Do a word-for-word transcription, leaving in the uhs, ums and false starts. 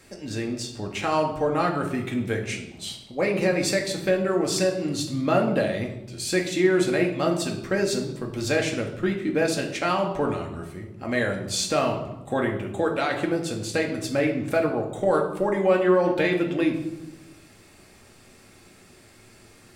Sentencings for child pornography convictions. Wayne County sex offender was sentenced Monday to six years and eight months in prison for possession of prepubescent child pornography. I'm Aaron Stone. According to court documents and statements made in federal court, forty-one-year-old David Lee